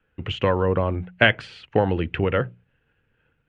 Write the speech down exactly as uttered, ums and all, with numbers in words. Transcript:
Superstar wrote on X, formerly Twitter,